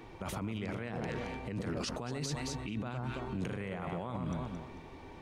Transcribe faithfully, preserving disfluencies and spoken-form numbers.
la familia real, entre los cuales iba Rehoboam.